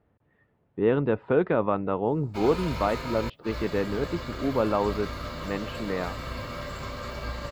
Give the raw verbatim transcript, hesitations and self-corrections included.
Während der Völkerwanderung wurden weite Landstriche der nördlichen Oberlausitz menschenleer.